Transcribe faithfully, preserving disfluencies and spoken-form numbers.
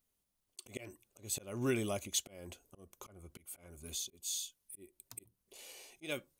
again, like I said, I really like Expand. I'm kind of a big fan of this. It's, it, it, you know,